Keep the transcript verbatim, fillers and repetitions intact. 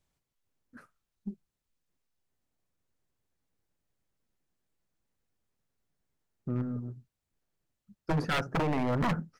हम्म। तुम शास्त्री नहीं हो ना?